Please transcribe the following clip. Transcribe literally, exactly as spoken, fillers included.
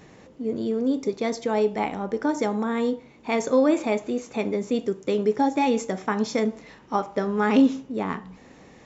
you you need to just draw it back lor because your mind has always has this tendency to think because that is the function of the mind ya